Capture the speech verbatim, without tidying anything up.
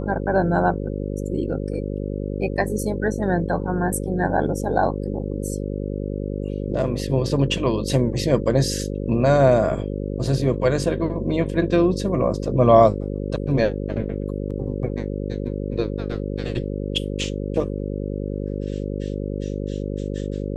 antojar para nada, porque pues te digo que, que casi siempre se me antoja más que nada lo salado que lo dulce. No, a mí sí me gusta mucho lo dulce. A mí si me pones una, o sea, si me pones algo mío enfrente de dulce, me lo vas a, me lo va a terminar comiendo.